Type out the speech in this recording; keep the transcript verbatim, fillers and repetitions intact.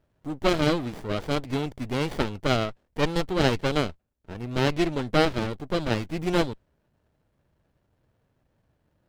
तुका हांव विश्वासांत घेवन कितेंय सांगता तेन्ना तूं आयकना आनी मागीर म्हणटा हांव तुका म्हायती दिना म्हूण.